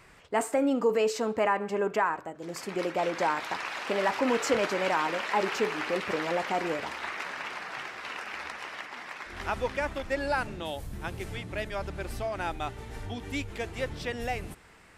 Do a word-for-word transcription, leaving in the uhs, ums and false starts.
La standing ovation per Angelo Giarda dello studio legale Giarda, che nella commozione generale ha ricevuto il premio alla carriera. Avvocato dell'anno, anche qui premio ad personam, boutique di eccellenza.